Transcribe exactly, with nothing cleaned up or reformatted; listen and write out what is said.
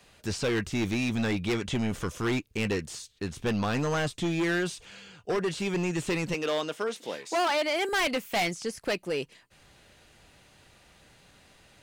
to sell your T V even though you gave it to me for free and it's it's been mine the last two years? Or did she even need to say anything at all in the first place? Well, and in my defense, just quickly,